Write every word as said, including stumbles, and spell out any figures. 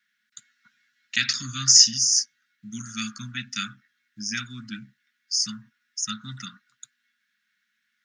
quatre-vingt-six boulevard Gambetta, zéro deux, cent Saint-Quentin